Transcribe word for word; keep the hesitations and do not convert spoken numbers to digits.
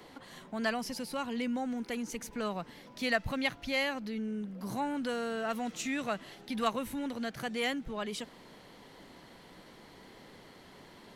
On a lancé ce soir Léman Montagne s'explore, qui est la première pierre d'une grande aventure qui doit refondre notre A D N pour aller chercher